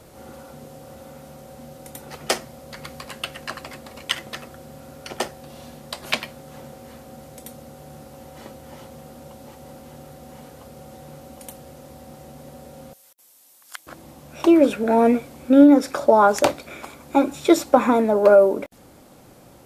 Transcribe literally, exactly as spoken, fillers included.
Here's one, Nina's closet, and it's just behind the road.